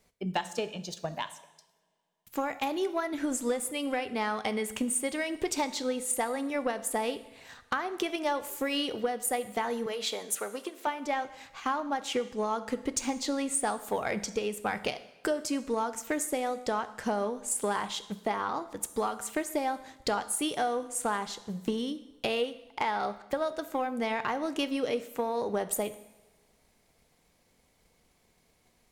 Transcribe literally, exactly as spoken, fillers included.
invested in just one basket. For anyone who's listening right now and is considering potentially selling your website, I'm giving out free website valuations where we can find out how much your blog could potentially sell for in today's market. Go to blogsforsale.co slash val, that's blogsforsale.co slash V A L. Fill out the form there. I will give you a full website